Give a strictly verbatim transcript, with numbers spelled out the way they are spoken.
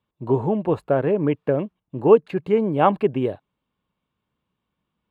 ᱜᱩᱦᱩᱢ ᱵᱚᱥᱛᱟ ᱨᱮ ᱢᱤᱫᱴᱟᱝ ᱜᱚᱡ ᱪᱩᱴᱭᱟᱹᱧ ᱧᱟᱢ ᱠᱮᱫᱮᱭᱟ ᱾